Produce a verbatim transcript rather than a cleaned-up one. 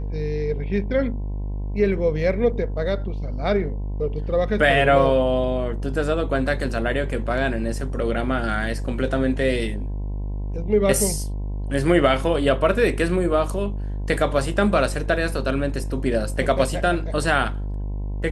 se registran y el gobierno te paga tu salario, pero tú trabajas... Pero tú te has dado cuenta que el salario que pagan en ese programa es completamente... Es muy bajo. Es, es muy bajo, y aparte de que es muy bajo, te capacitan para hacer tareas totalmente estúpidas. Te capacitan, o sea...